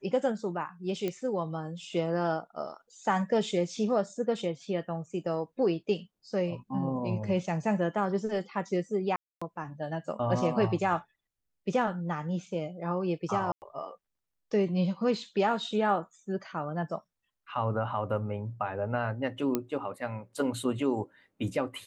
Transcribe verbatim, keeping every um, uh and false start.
一个证书吧，也许是我们学了呃三个学期或者四个学期的东西都不一定，所以、哦、嗯，你可以想象得到，就是它其实是压缩版的那种，哦、而且会比较比较难一些，然后也比较、哦、呃，对，你会比较需要思考的那种。好的，好的，明白了。那那就就好像证书就比较贴